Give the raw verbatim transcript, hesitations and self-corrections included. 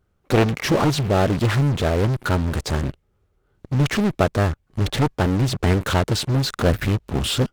تٔمۍ چھُ از واریاہن جاین کم گژھان۔ مےٚ چھُنہٕ پتہ مےٚ چھا پننس بینک کھاتس منز کٲفی پونسہٕ۔